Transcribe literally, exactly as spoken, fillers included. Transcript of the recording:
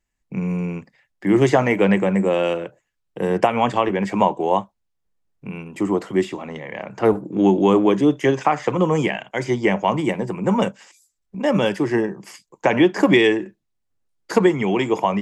嗯，比如说像那个那个那个呃《大明王朝》里边的陈宝国，嗯，就是我特别喜欢的演员。他我我我就觉得他什么都能演，而且演皇帝演的怎么那么那么就是感觉特别特别牛的一个皇帝